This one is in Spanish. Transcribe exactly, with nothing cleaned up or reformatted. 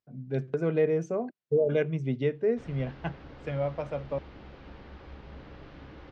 Después de oler eso, voy a oler mis billetes y mira, se me va a pasar todo.